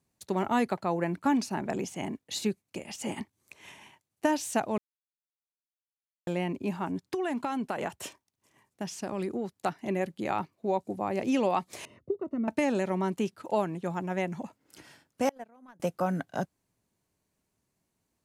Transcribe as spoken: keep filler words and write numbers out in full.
tuvan aikakauden kansainväliseen sykkeeseen. Tässä oli ihan tulenkantajat. Tässä oli uutta energiaa, huokuvaa ja iloa. Kuka tämä Pelle Romantik on, Johanna Venho? Pelle Romantik on